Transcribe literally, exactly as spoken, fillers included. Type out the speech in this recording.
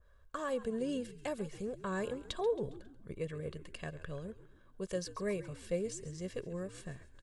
"I believe everything I am told," reiterated the Caterpillar, with as grave a face as if it were a fact.